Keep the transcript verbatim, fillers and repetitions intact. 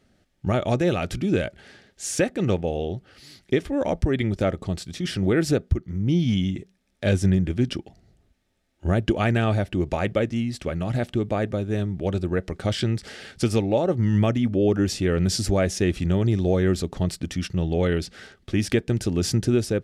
right? Are they allowed to do that? Second of all, if we're operating without a constitution, where does that put me as an individual, right? Do I now have to abide by these? Do I not have to abide by them? What are the repercussions? So there's a lot of muddy waters here. And this is why I say, if you know any lawyers or constitutional lawyers, please get them to listen to this episode.